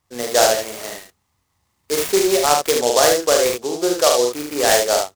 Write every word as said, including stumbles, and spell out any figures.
जा रहे हैं। इसके लिए आपके मोबाइल पर एक गूगल का ओ टी पी आएगा।